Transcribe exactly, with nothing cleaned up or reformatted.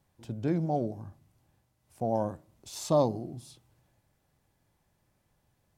to do more for souls